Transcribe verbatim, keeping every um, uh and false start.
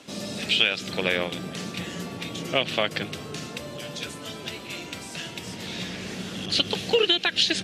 Przejazd kolejowy. O fuck. Co to kurde tak wszystko